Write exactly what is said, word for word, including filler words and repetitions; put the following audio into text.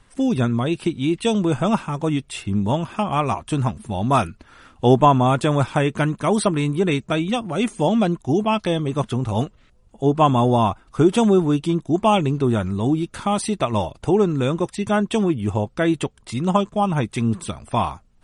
夫人米歇爾將會響下個月前往克阿拿進行訪問。奧巴馬將會係近九十年以嚟第一位訪問古巴嘅美國總統。奧巴馬話佢將會會見古巴領導人魯爾卡斯特羅，討論兩國之間將會如何繼續展開關係正常化。